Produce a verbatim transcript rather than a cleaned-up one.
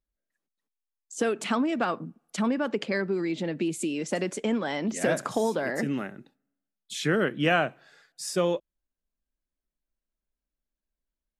So tell me about tell me about the Caribou region of B C. You said it's inland, yes, so it's colder. It's inland. Sure. Yeah. So